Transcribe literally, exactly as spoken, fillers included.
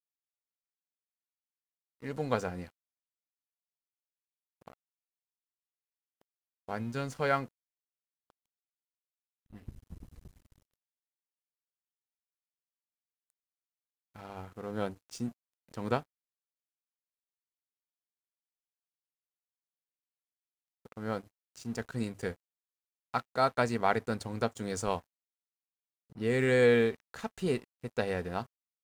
일본 과자 아니야. 완전 서양. 아, 그러면 진 정답? 그러면 진짜 큰 힌트. 아까까지 말했던 정답 중에서 얘를 카피했다 해야 되나?